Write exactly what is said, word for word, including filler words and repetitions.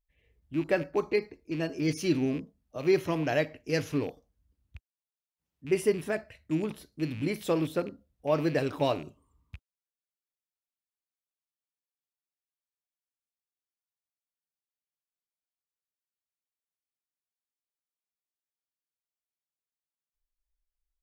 You can put it in an A C room away from direct airflow. Disinfect tools with bleach solution or with alcohol.